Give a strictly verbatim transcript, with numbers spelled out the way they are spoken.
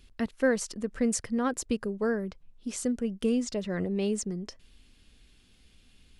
At first, the prince could not speak a word. He simply gazed at her in amazement.